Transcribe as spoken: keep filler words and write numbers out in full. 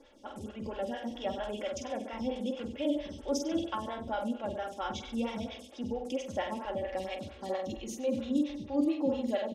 अब उर्वी को लगा था कि आरव एक अच्छा लड़का है, लेकिन फिर उसने आरव का भी पर्दाफाश किया है कि वो किस तरह का लड़का है। हालांकि इसमें भी पूर्वी को ही गलत